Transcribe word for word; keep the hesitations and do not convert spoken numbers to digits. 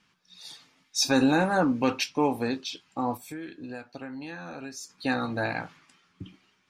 Svetlana Bošković en fut la première récipiendaire.